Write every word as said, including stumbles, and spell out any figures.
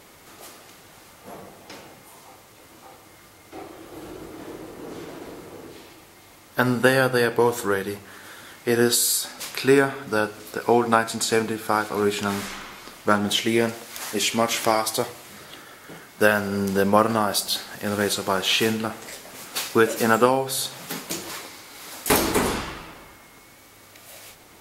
And there they are both ready. It is clear that the old nineteen seventy-five original Valmet Schlieren is much faster than the modernized elevator by Schindler with inner doors.